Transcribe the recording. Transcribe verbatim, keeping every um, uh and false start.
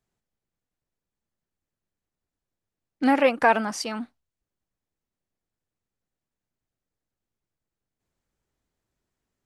Una reencarnación.